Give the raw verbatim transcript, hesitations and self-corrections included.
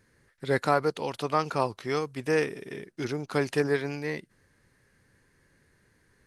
Rekabet ortadan kalkıyor. Bir de e, ürün kalitelerini